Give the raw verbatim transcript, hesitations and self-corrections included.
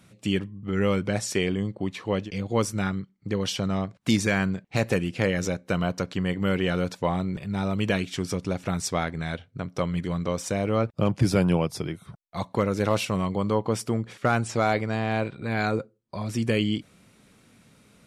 tírről beszélünk, úgyhogy én hoznám gyorsan a tizenhetedik helyezettemet, aki még Murray előtt van. Nálam idáig csúszott le Franz Wagner. Nem tudom, mit gondolsz erről. Nem, tizennyolcadik Akkor azért hasonlóan gondolkoztunk. Franz Wagnerrel az idei